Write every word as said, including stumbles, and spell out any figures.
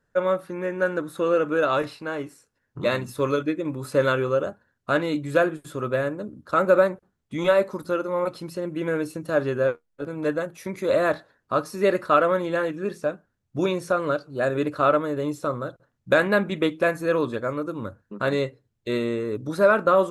Kahraman filmlerinden de bu sorulara böyle aşinayız. Yani Hmm. soruları dedim bu senaryolara. Hani güzel bir soru, beğendim. Kanka ben dünyayı kurtardım ama kimsenin bilmemesini tercih ederdim. Neden? Çünkü eğer haksız yere kahraman ilan edilirsem bu insanlar, yani beni kahraman eden insanlar, benden bir beklentileri olacak, anladın mı? Hı hı. Hani e, bu sefer daha